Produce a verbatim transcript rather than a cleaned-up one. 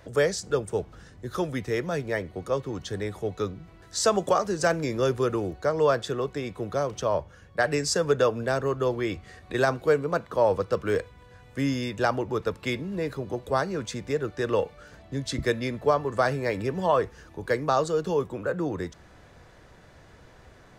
vest, đồng phục, nhưng không vì thế mà hình ảnh của cầu thủ trở nên khô cứng. Sau một quãng thời gian nghỉ ngơi vừa đủ, Carlo Ancelotti cùng các học trò đã đến sân vận động Narodowi để làm quen với mặt cỏ và tập luyện. Vì là một buổi tập kín nên không có quá nhiều chi tiết được tiết lộ, nhưng chỉ cần nhìn qua một vài hình ảnh hiếm hoi của cánh báo rơi thôi cũng đã đủ để